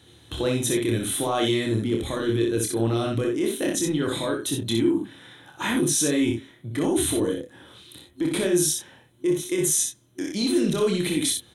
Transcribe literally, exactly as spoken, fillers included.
plane ticket and fly in and be a part of it that's going on. But if that's in your heart to do, I would say go for it. Because it's, it's even though you can experience